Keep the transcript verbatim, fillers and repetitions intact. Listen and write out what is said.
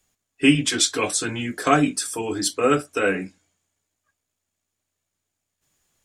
He just got a new kite for his birthday.